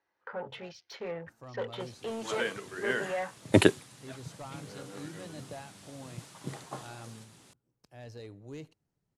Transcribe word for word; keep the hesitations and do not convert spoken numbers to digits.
countries too, such as Egypt, Libya. Okay. He describes it even at that point um, as a wicked